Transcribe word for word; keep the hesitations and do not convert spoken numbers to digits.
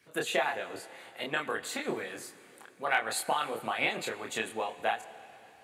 the shadows. And number two is when I respond with my answer, which is, well, that's